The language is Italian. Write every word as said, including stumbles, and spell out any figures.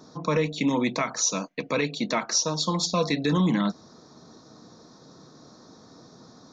parecchi nuovi taxa e parecchi taxa sono stati denominati